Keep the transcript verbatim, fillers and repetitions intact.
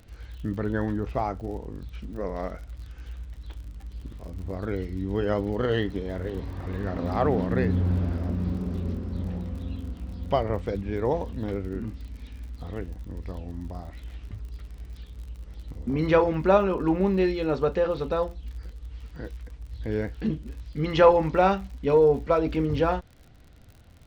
ympäri on jo sāko ja reikiä reikiä arvoa reikiä para federo mer arre no un bas minja un plan lo monde di las bateras atau eh minja un plan ya o plan de que minja